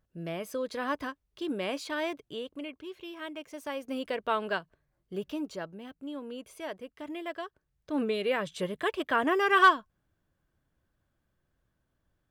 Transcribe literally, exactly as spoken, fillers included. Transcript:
मैं सोच रहा था कि मैं शायद एक मिनट भी फ्री हैंड एक्सरसाइज़ नहीं कर पाऊँगा, लेकिन जब मैं अपनी उम्मीद से अधिक करने लगा तो मेरे आश्चर्य का ठिकाना न रहा।